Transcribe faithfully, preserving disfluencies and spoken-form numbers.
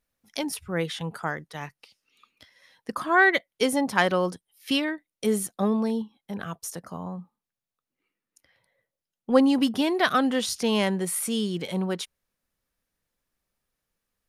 Inspiration card deck. The card is entitled, Fear is Only an Obstacle. When you begin to understand the seed in which